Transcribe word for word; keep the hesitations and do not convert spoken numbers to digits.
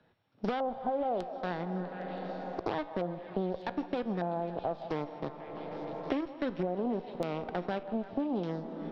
Well, hello, friends. Welcome to episode nine of Joseph. Thanks for joining the show as I continue